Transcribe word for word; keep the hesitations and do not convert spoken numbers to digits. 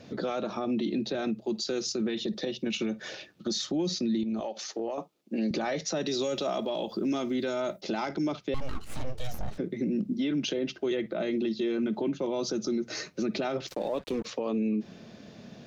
gerade haben die internen Prozesse, welche technische Ressourcen liegen auch vor. Gleichzeitig sollte aber auch immer wieder klar gemacht werden, in jedem Change-Projekt eigentlich eine Grundvoraussetzung ist, ist eine klare Verortung von